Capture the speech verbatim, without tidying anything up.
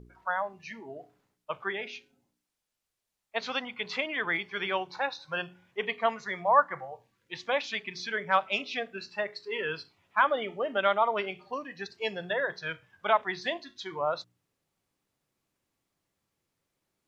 the crown jewel of creation. And so then you continue to read through the Old Testament, and it becomes remarkable, especially considering how ancient this text is, how many women are not only included just in the narrative, but are presented to us